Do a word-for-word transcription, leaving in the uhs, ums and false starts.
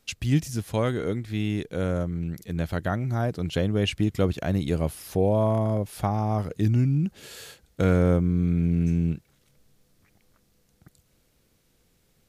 spielt diese Folge irgendwie ähm, in der Vergangenheit und Janeway spielt, glaube ich, eine ihrer VorfahrInnen. Ähm,